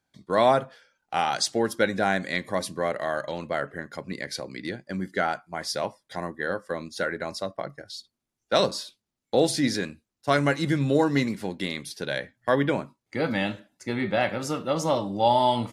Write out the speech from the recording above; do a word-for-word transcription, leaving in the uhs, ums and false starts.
Broad. Uh, Sports, Betting Dime, and Crossing Broad are owned by our parent company, X L Media. And we've got myself, Conor O'Gara from Saturday Down South Podcast. Fellas, bowl season, talking about even more meaningful games today. How are we doing? Good, man. It's good to be back. That was a, that was a long